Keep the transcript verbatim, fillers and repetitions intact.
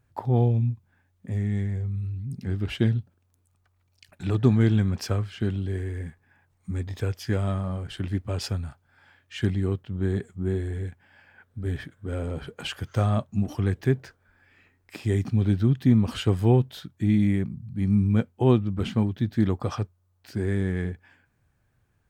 קרום, לבשל, לא דומה למצב של מדיטציה של ויפאסנה, של להיות ב, ב, ב, בהשקטה מוחלטת, כי ההתמודדות עם מחשבות היא, היא מאוד משמעותית, והיא לוקחת